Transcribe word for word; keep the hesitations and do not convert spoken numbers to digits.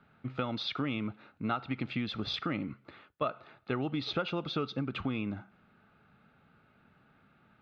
film Scream, not to be confused with Scream. But there will be special episodes in between